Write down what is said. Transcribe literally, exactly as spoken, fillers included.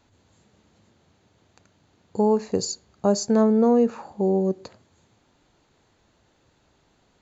офис основной вход